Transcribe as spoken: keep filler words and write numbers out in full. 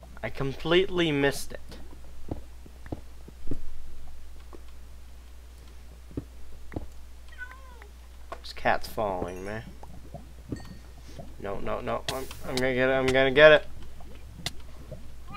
I completely missed it. This cat's following me. No, no, no. I'm, I'm gonna get it. I'm gonna get it.